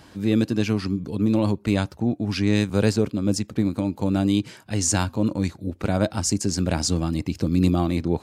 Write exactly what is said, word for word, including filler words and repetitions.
Vieme teda, že už od minulého piatku už je v rezortnom medzipripomienkovom konaní aj zákon o ich úprave a síce zmrazovanie týchto minimálnych dôchodkov.